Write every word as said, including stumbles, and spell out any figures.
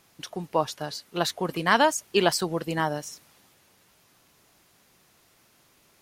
compostes: les coordinades i les subordinades.